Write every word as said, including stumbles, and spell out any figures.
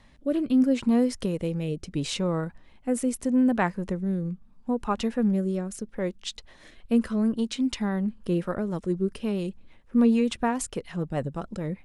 What an English nosegay they made, to be sure, as they stood in the back of the room, while paterfamilias also perched, and calling each in turn, gave her a lovely bouquet from a huge basket held by the butler.